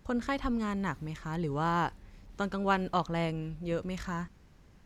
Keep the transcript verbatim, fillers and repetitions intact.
คนไข้ทำงานหนักไหมคะหรือว่าตอนกลางวันออกแรงเยอะไหมคะ